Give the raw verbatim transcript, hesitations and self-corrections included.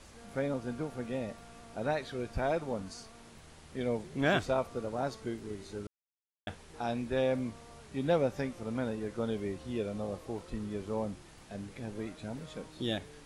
finals, and don't forget, I'd actually retired once, you know, yeah. just after the last book was, uh, and um, you never think for a minute you're going to be here another fourteen years on and have eight championships. Yeah.